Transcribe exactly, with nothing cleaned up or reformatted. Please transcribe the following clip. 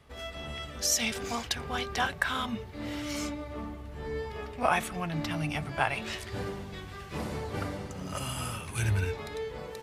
Save Walter White dot com. Well, I, for one, am telling everybody. Uh, wait a minute.